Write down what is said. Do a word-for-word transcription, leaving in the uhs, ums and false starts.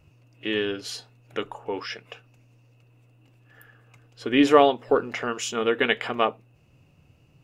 is the quotient. So these are all important terms to know. They're going to come up